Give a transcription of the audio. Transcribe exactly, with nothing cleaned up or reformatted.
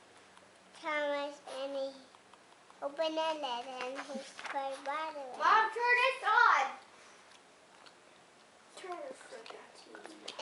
Thomas and he opened a letter and he put water in. Mom, turn this on. Turn this on.